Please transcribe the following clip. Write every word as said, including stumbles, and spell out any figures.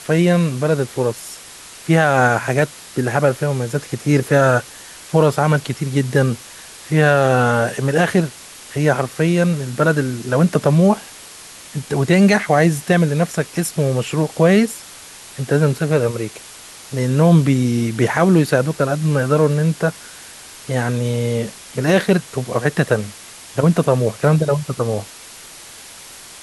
حرفيا بلد الفرص. فيها حاجات بالهبل، فيها مميزات كتير، فيها فرص عمل كتير جدا، فيها من الاخر. هي حرفيا البلد اللي لو انت طموح انت وتنجح وعايز تعمل لنفسك اسم ومشروع كويس، انت لازم تسافر امريكا. لانهم بي بيحاولوا يساعدوك على قد ما يقدروا ان انت يعني من الاخر تبقى في حتة تانية. لو انت طموح الكلام ده، لو انت طموح.